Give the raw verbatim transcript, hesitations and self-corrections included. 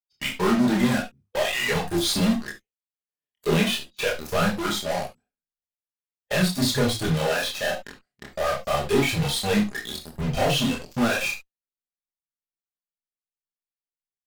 be burdened again by a yoke of slavery. Galatians chapter five, verse one. As discussed in the last chapter, our foundational slavery is the compulsion of the flesh